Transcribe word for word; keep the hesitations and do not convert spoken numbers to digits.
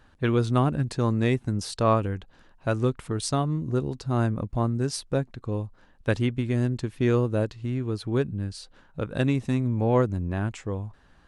It was not until Nathan Stoddard had looked for some little time upon this spectacle that he began to feel that he was witness of anything more than natural.